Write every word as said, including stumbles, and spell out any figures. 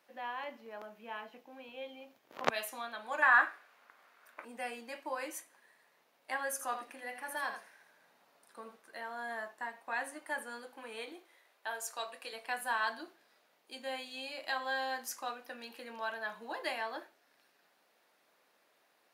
verdade, ela viaja com ele, começam a namorar, e daí depois ela descobre que ele é casado. Quando ela tá quase casando com ele, ela descobre que ele é casado, e daí ela descobre também que ele mora na rua dela.